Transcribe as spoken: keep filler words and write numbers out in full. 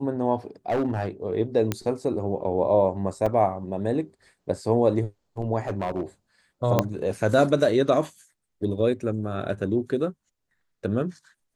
ان هو في- اول ما هي- يبدأ المسلسل، هو هو اه هم سبع ممالك، بس هو ليهم واحد معروف. اه. فال- فده بدأ يضعف لغاية لما قتلوه كده. تمام.